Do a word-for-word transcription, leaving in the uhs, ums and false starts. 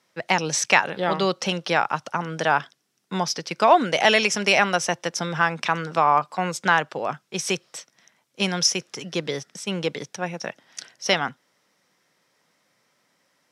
älskar. Ja. Och då tänker jag att andra måste tycka om det. Eller liksom det enda sättet som han kan vara konstnär på i sitt, inom sitt gebit, sin gebit, vad heter det? Säger man?